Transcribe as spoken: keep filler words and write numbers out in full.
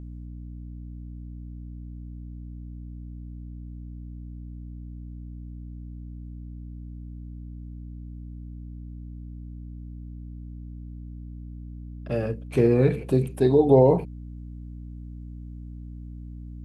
É, porque tem que ter gogó.